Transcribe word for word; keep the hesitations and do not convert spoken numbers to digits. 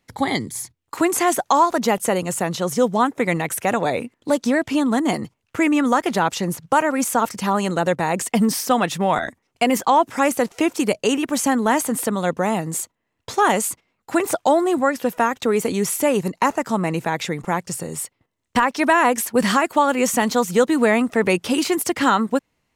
Quince. Quince has all the jet-setting essentials you'll want for your next getaway, like European linen, premium luggage options, buttery soft Italian leather bags, and so much more. And is all priced at fifty to eighty percent less than similar brands. Plus, Quince only works with factories that use safe and ethical manufacturing practices. Pack your bags with high-quality essentials you'll be wearing for vacations to come with